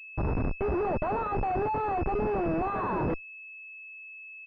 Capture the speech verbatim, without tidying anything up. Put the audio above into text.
หนูก็มาเป็นเรื่องอะไรก็ไม่รู้ว่า